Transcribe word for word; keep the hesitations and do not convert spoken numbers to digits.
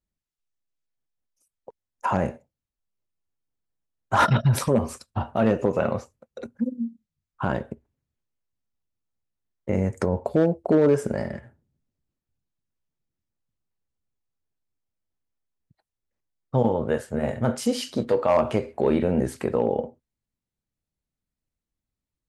はい。あ、そうなんですか。あ、ありがとうございます。はい。えっと、高校ですね。そうですね。まあ、知識とかは結構いるんですけど、